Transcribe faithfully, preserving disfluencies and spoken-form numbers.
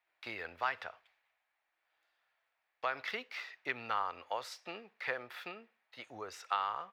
gehen weiter. Beim Krieg im Nahen Osten kämpfen die U S A